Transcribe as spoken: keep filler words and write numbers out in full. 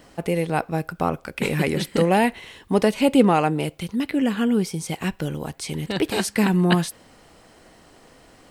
tilillä vaikka palkkakin ihan just tulee, mutta et heti mä alan miettiä, että mä kyllä haluaisin se Apple Watchin, että pitäisiköhän mua